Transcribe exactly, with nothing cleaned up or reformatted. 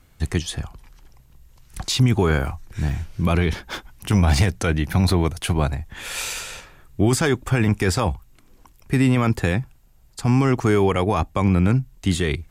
제껴주세요. 침이 고여요. 네, 말을 좀 많이 했더니 평소보다 초반에. 오사육팔님께서 피디님한테 선물 구해오라고 압박 넣는 디제이